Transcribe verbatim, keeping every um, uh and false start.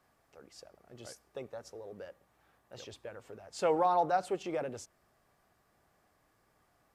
thirty-seven. I just right. think that's a little bit, that's yep. just better for that. So Ronald, that's what you got to decide.